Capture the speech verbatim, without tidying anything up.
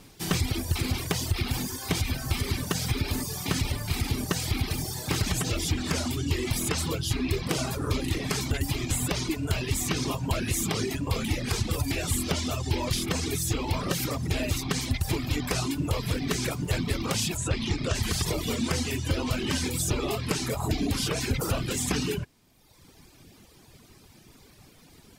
С наших камней все сложили дороги, на них запинались и ломали свои ноги. Но вместо того, чтобы все разровнять, путникам новыми камнями проще закидать. Что бы мы ни делали, все только хуже. Радость или